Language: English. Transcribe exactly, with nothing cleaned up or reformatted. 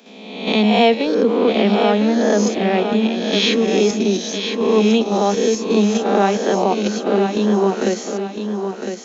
And having to put employment terms and writing an issue is will make bosses think twice about exploiting workers.